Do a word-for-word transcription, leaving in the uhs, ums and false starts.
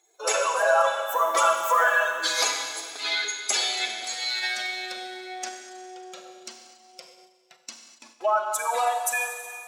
What do I do?